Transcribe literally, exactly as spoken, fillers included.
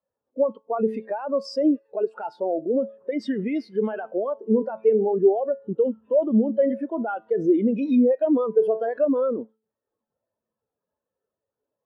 quanto qualificado, sem qualificação alguma, tem serviço demais da conta e não está tendo mão de obra, então todo mundo está em dificuldade. Quer dizer, e ninguém ia reclamando, o pessoal está reclamando.